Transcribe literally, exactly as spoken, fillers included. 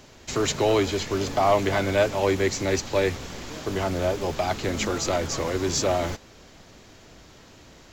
First goal, he's just we're just battling behind the net. All he makes a nice play from behind the net, little backhand short side. So it was. Uh,